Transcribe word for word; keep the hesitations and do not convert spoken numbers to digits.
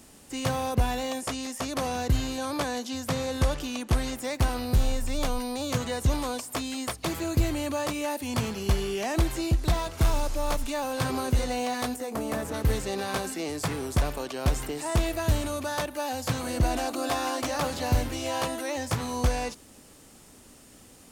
See your balance, see body on my G's, they low-key pretty, come easy on me, you get too much tease. If you give me body, I feel in the empty. Black top of girl, I'm a villain, take me as a prisoner since you stand for justice. And if I ain't no bad pass, you be better go like girl, try and be ungraceful.